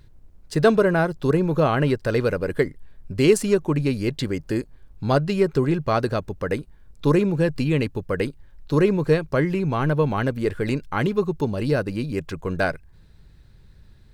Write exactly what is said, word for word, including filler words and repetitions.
சிதம்பரனார் துறைமுக ஆணையத் தலைவர் அவர்கள் தேசியக் கொடியை ஏற்றி வைத்து, மத்திய தொழில் பாதுகாப்புப் படை, துறைமுக தீயணைப்புப் படை, துறைமுக பள்ளி மாணவ மாணவியர்களின் அணிவகுப்பு மரியாதையை ஏற்றுக்கொண்டார்.